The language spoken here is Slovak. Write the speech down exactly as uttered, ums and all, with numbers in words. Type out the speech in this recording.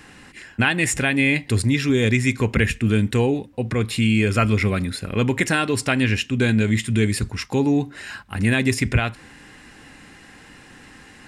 Na jednej strane to znižuje riziko pre študentov oproti zadlžovaniu sa. Lebo keď sa náhodou stane, že študent vyštuduje vysokú školu a nenájde si prácu,